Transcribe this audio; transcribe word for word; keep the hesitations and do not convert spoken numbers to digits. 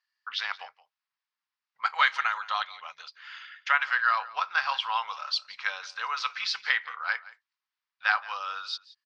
For example, my wife and I were talking about this, trying to figure out what in the hell's wrong with us, because there was a piece of paper, right, that was